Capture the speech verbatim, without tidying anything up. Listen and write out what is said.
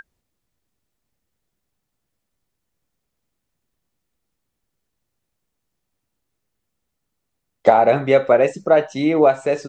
Caramba, e aparece para ti o acesso